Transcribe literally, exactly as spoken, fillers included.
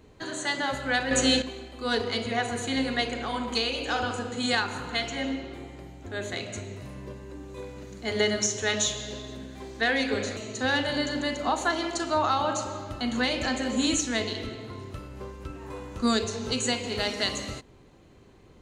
The center of gravity, good. And you have the feeling you make an own gate out of the piaffe. Pat him, perfect. And let him stretch. Very good. Turn a little bit, offer him to go out and wait until he's ready. Good, exactly like that.